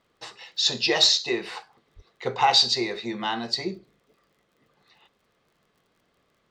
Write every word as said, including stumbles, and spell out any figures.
suggestive capacity of humanity.